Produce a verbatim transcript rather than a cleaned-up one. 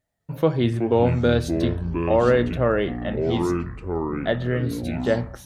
For his bombastic oratory and his adherence to Jack's